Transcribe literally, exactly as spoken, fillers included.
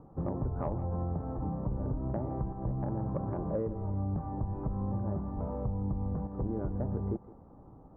một xuất khẩu cá, khả năng vận hành êm cũng như là các vị trí